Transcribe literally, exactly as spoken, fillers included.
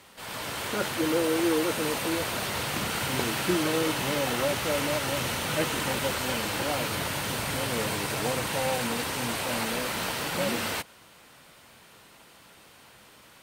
That's the lower you were looking at here. There's two roads, one on the west side and that one. Actually, comes up one on the right. One is a waterfall, and the next one is down there.